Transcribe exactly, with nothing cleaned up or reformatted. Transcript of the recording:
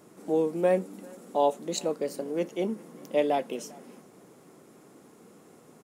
movement of dislocation within a lattice.